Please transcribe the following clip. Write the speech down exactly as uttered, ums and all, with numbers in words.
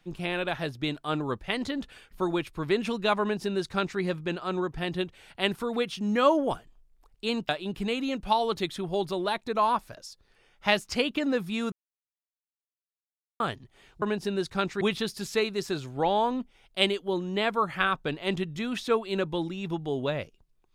in Canada has been unrepentant, for which provincial governments in this country have been unrepentant, and for which no one in, uh, in Canadian politics who holds elected office has taken the view that governments in this country, which is to say this is wrong and it will never happen, and to do so in a believable way.